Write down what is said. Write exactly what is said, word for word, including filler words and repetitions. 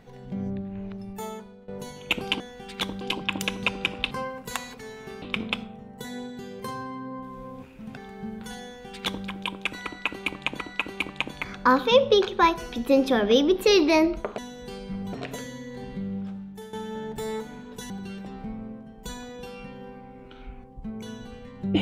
Aferin Pinkie Pie, bütün çorbayı bitirdin.